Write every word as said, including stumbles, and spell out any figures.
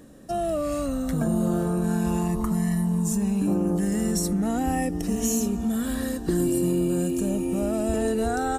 Cleansing, this my plea, my plea.